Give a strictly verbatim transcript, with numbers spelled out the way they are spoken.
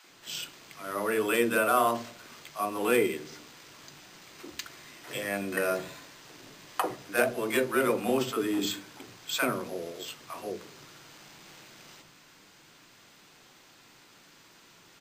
I already laid that out on the lathe. And uh, that will get rid of most of these center holes, I hope.